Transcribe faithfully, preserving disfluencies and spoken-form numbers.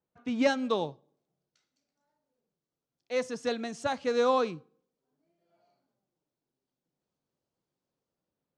martillando. Ese es el mensaje de hoy.